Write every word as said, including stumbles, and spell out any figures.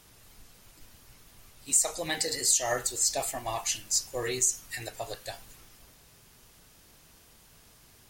He supplemented his shards with stuff from auctions, quarries, and the public dump.